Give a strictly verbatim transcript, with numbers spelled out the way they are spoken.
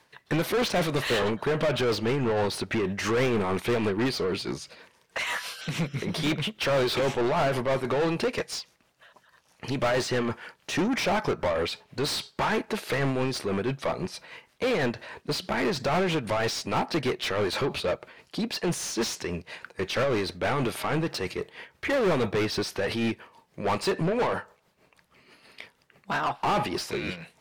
In the first half of the film, Grandpa Joe's main role is to be a drain on family resources and keep Charlie's hope alive about the golden tickets. He buys him two chocolate bars despite the family's limited funds, and despite his daughter's advice not to get Charlie's hopes up, keeps insisting that Charlie is bound to find the ticket purely on the basis that he wants it more. Wow. Obviously,